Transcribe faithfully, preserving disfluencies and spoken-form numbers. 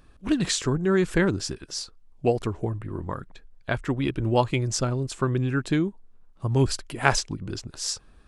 "What an extraordinary affair this is," Walter Hornby remarked, after we had been walking in silence for a minute or two. "A most ghastly business."